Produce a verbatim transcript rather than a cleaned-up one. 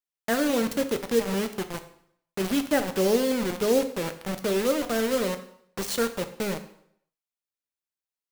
Everyone took it good-naturedly, and he kept doling the dole for it until little by little the circle thinned.